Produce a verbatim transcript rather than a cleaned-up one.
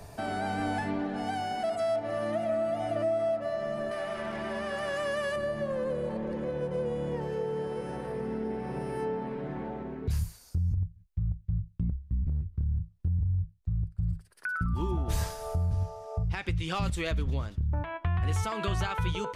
Ooh. Happy Tihar to everyone. And this song goes out for you.